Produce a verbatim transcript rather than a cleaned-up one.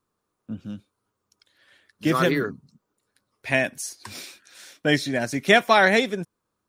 Mm-hmm. Give him here. Pence. Thanks, you Nasty. Campfire Haven